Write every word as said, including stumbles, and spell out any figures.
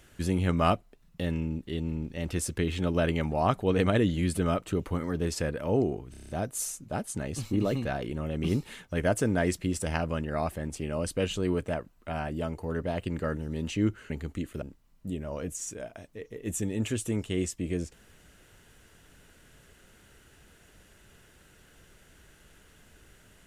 using him up in in anticipation of letting him walk. Well, they might have used him up to a point where they said, oh, that's that's nice. We like that. You know what I mean? Like, that's a nice piece to have on your offense, you know, especially with that uh, young quarterback in Gardner Minshew and compete for that. You know, it's uh, it's an interesting case because